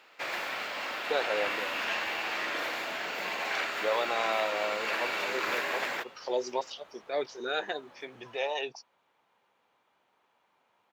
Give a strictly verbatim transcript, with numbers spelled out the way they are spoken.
لو انا خلاص بسقط وبتاع، سلام في البداية